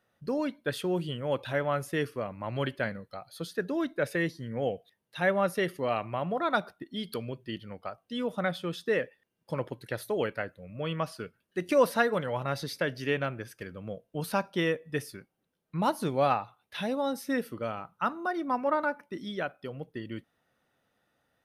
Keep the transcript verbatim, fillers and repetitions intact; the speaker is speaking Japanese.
どういった商品を台湾政府は守りたいのか、そしてどういった製品を台湾政府は守らなくていいと思っているのかっていうお話をして、このポッドキャストを終えたいと思います。で、今日最後にお話ししたい事例なんですけれども、お酒です。まずは台湾政府があんまり守らなくていいやって思っている